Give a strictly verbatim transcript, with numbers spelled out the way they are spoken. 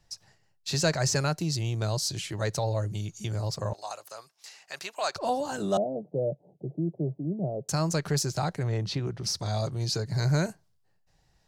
She's like, I sent out these emails. So she writes all our me- emails or a lot of them. And people are like, oh, I love the, the futurist email. It sounds like Chris is talking to me. And she would smile at me. She's like, uh-huh.